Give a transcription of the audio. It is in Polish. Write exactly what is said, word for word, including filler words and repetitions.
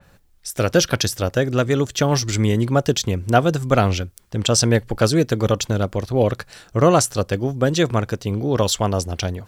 Strateżka czy strateg dla wielu wciąż brzmi enigmatycznie, nawet w branży. Tymczasem, jak pokazuje tegoroczny raport Work, rola strategów będzie w marketingu rosła na znaczeniu.